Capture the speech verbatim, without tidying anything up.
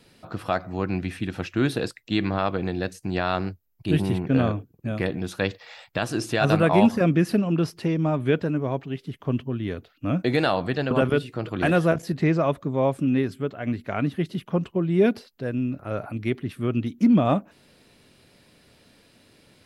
abgefragt wurden, wie viele Verstöße es gegeben habe in den letzten Jahren gegen richtig, genau. äh, ja. geltendes Recht. Das ist ja also dann da ging es ja ein bisschen um das Thema, wird denn überhaupt richtig kontrolliert? Ne? Genau, wird denn überhaupt wird richtig kontrolliert? Einerseits die These aufgeworfen, nee, es wird eigentlich gar nicht richtig kontrolliert, denn äh, angeblich würden die immer